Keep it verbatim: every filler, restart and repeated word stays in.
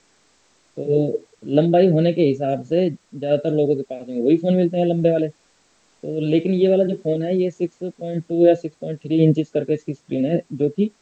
तो लंबाई होने के हिसाब से ज्यादातर लोगों के पास में वही फोन मिलते हैं लंबे वाले। तो लेकिन ये वाला जो फोन है ये सिक्स पॉइंट टू या सिक्स पॉइंट थ्री इंचज करके इसकी स्क्रीन है, जो कि